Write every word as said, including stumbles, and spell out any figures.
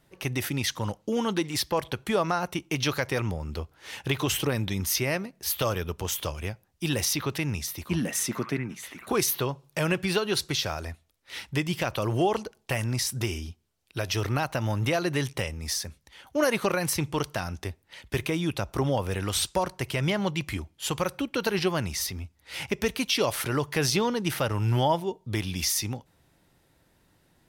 che definiscono uno degli sport più amati e giocati al mondo, ricostruendo insieme, storia dopo storia, il lessico tennistico. Il lessico tennistico. Questo è un episodio speciale, dedicato al World Tennis Day, la giornata mondiale del tennis. Una ricorrenza importante, perché aiuta a promuovere lo sport che amiamo di più, soprattutto tra i giovanissimi, e perché ci offre l'occasione di fare un nuovo, bellissimo